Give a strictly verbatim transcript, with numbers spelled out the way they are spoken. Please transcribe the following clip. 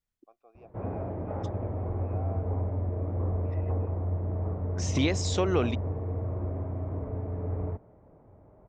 ¿Cuántos días queda? ¿Cuánto tiempo queda? Viene. Si es solo li-